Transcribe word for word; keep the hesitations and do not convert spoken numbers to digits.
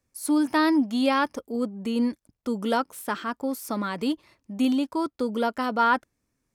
सुल्तान गियाथ उद दिन तुगलक शाहको समाधि दिल्लीको तुगलकाबाद